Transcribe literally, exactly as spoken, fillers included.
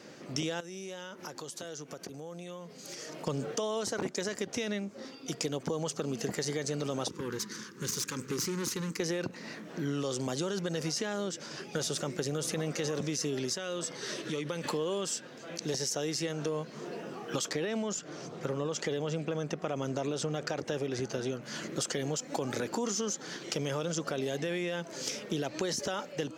día a día a costa de su patrimonio, con toda esa riqueza que tienen y que no podemos permitir que sigan siendo los más pobres. Nuestros campesinos tienen que ser los mayores beneficiados, nuestros campesinos tienen que ser visibilizados y hoy Banco dos les está diciendo: los queremos, pero no los queremos simplemente para mandarles una carta de felicitación. Los queremos con recursos que mejoren su calidad de vida, y la apuesta del